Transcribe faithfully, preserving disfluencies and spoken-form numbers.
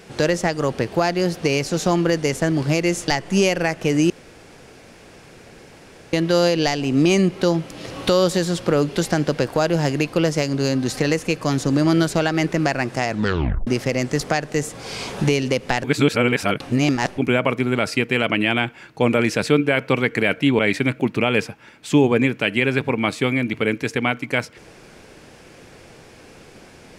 Sectores agropecuarios, de esos hombres, de esas mujeres, la tierra que di el alimento, todos esos productos tanto pecuarios, agrícolas y agroindustriales que consumimos no solamente en Barrancabermeja, diferentes partes del departamento. Nema cumplirá a partir de las siete de la mañana con realización de actos recreativos, tradiciones culturales, souvenir, talleres de formación en diferentes temáticas.